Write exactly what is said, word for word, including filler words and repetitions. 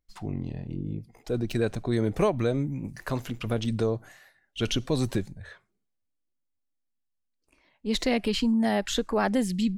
wspólnie i wtedy, kiedy atakujemy problem, konflikt prowadzi do rzeczy pozytywnych. Jeszcze jakieś inne przykłady z Biblii?